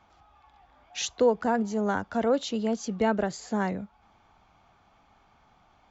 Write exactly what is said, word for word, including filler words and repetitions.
что как дела короче я тебя бросаю